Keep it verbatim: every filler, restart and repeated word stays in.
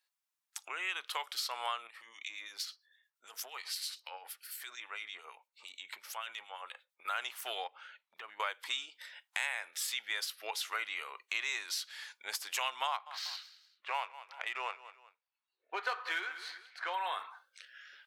We're here to talk to someone who is the voice of Philly radio. He, you can find him on ninety-four W I P and C B S Sports Radio. It is Mister John Marks. John, how you doing? What's up, dudes? What's going on?